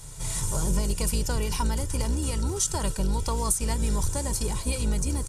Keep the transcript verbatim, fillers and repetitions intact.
وذلك في إطار الحملات الأمنية المشتركة المتواصلة بمختلف أحياء مدينة